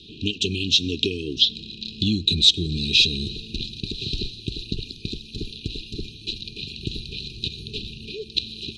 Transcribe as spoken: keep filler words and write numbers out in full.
Not to mention the girls. You can screw my show.